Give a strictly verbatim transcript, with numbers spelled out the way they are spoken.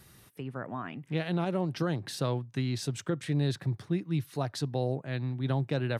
favorite wine. Yeah, and I don't drink, so the subscription is completely flexible, and we don't get it every